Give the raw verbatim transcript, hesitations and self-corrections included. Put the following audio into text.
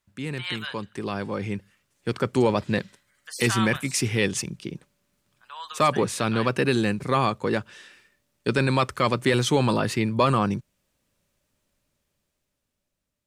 pienempiin konttilaivoihin, jotka tuovat ne esimerkiksi Helsinkiin. Saapuessaan ne ovat edelleen raakoja, joten ne matkaavat vielä suomalaisiin banaanin